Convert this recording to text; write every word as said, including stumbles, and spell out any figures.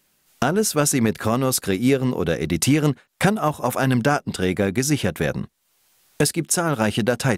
Alles, was Sie mit Khronos kreieren oder editieren, kann auch auf einem Datenträger gesichert werden. Es gibt zahlreiche Dateitypen.